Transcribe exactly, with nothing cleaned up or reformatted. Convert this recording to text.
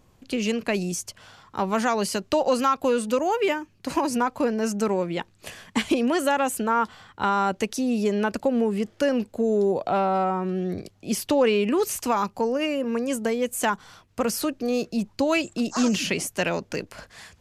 Жінка їсть. Вважалося то ознакою здоров'я, то ознакою нездоров'я. І ми зараз на, а, такій, на такому відтинку а, історії людства, коли, мені здається, присутній і той, і інший стереотип.